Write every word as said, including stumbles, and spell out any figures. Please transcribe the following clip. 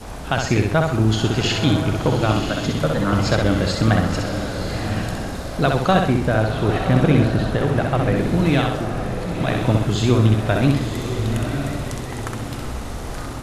ħassir ta' flus u tixkil il-programm ta' ċittadinanza b'investiment. L-avukati ta' Sur Kembrin sistew li qabel ikunu jafu ma' il-konklużjoni tal-inkwietu